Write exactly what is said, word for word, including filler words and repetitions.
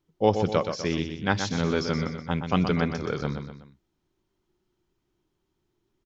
orthodoxy, nationalism, and fundamentalism.